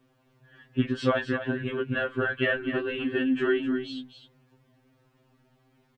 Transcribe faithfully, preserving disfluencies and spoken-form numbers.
He decided that he would never again believe in dreams.